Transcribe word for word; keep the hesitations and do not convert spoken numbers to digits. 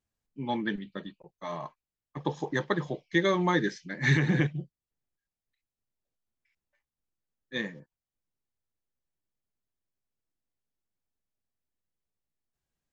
飲んでみたりとか、あと、やっぱりホッケがうまいですね。ええ。